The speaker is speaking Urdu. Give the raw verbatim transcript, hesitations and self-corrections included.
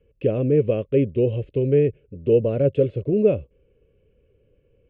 کیا میں واقعی دو ہفتوں میں دوبارہ چل سکوں گا؟